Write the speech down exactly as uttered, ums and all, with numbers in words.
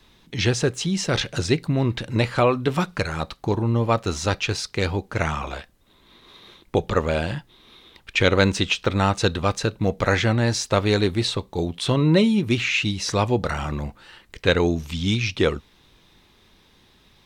že se císař Zikmund nechal dvakrát korunovat za českého krále. Poprvé v červenci čtrnáct set dvacet mu Pražané stavěli vysokou, co nejvyšší slavobránu, kterou vjížděl